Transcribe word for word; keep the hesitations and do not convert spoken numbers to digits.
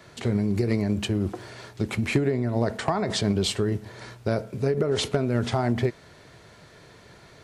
and getting into the computing and electronics industry, that they better spend their time taking